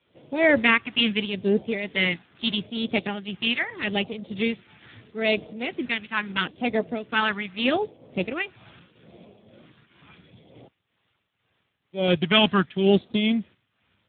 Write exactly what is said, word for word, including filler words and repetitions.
We're back at the NVIDIA booth here at the G D C Technology Theater. I'd like to introduce Greg Smith. He's going to be talking about Tegra Profiler Reveal. Take it away. The developer tools team